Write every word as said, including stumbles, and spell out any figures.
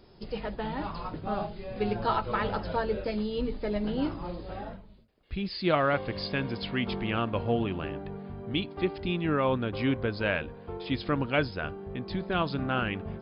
P C R F extends its reach beyond the Holy Land. Meet fifteen-year-old Najoud Bazel. She's from Gaza. In two thousand nine,